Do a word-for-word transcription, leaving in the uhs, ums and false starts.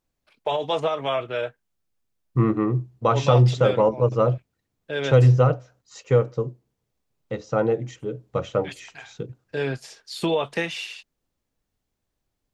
Balbazar vardı. Hı hı. Onu Başlangıçlar hatırlıyorum orada. Balbazar, Evet. Charizard, Squirtle. Efsane üçlü. Başlangıç üçlüsü. Evet. Su, ateş.